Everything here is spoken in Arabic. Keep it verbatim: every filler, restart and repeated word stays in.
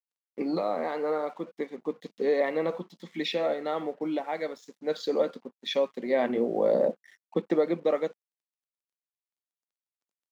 لأ، يعني أنا كنت ف كنت ت يعني أنا كنت طفل شقي أي نعم وكل حاجة، بس في نفس الوقت كنت شاطر يعني، وكنت باجيب درجات